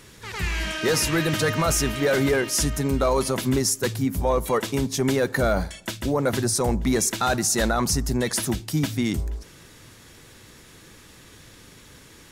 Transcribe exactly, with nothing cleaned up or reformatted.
Yes, Rhythm Check Massive, we are here sitting in the house of Mister Keith Walford in Jamaica, owner of the sound B S Odyssey, and I'm sitting next to Keithy.